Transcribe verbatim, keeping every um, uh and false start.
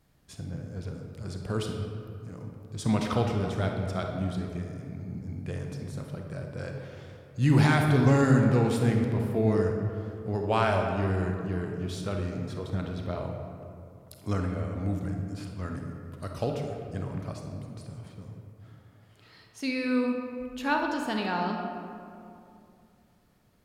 And as a as a person, you know, there's so much culture that's wrapped inside music and, and dance and stuff like that that you have to learn those things before or while you're you're you're studying. So it's not just about learning a movement; it's learning a culture, you know, and customs and stuff. So, so you traveled to Senegal.